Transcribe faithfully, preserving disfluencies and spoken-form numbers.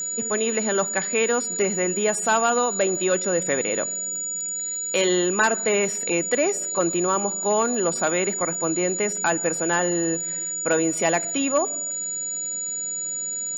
disponibles en los cajeros desde el día sábado veintiocho de febrero. El martes eh, tres continuamos con los saberes correspondientes al personal provincial activo.